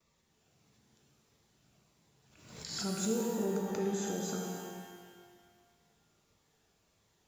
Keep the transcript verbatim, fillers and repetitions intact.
обзор робот пылесоса.